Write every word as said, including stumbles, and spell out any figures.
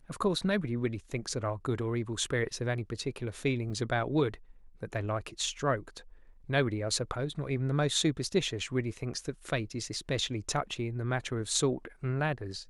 Of course, nobody really thinks that our good or evil spirits have any particular feelings about wood, that they like it stroked. Nobody, I suppose, not even the most superstitious, really thinks that fate is especially touchy in the matter of salt and ladders.